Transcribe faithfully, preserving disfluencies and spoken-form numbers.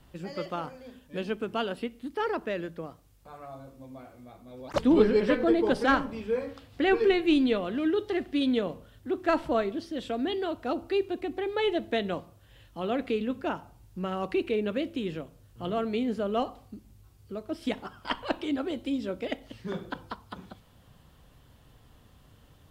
Je peux pas. Mais je peux pas lâcher. Tu t'en rappelles, toi? Tu, je, je connais que ça. Pleu plevigno, lu lu trepigno, Luca foi, lu stesso meno, cauchi perché per mai de peno. Allora che Luca, ma ok che non vetiso. Allora minzo lo lo cosia. Che non vetiso che.